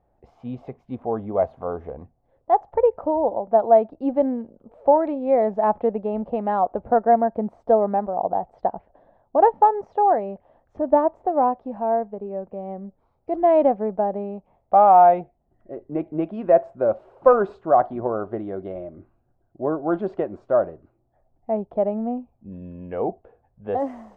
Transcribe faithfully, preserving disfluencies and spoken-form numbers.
C sixty-four U S version. That's pretty cool that, like, even forty years after the game came out, the programmer can still remember all that stuff. What a fun story. So that's the Rocky Horror video game. Good night, everybody. Bye. Nick, Nikki, that's the first Rocky Horror video game. We're we're just getting started. Are you kidding me? Nope. The